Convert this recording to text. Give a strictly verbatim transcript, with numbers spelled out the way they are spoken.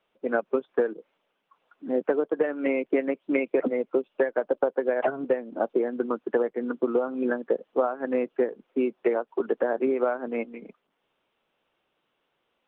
වෙන පුස්තල එතකොට දැන් මේ කෙනෙක් මේක මේ පුස්තක අතපත ගයන් දැන් අපි ඇඳුමකට වැටෙන්න පුළුවන් ඊළඟට වාහනයක සීට් එකක් උඩට හරි වාහනේ මේ